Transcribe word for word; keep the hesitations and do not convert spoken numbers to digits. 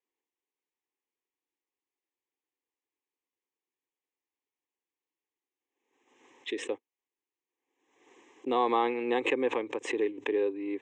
Ci sta. No, ma neanche a me fa impazzire il periodo di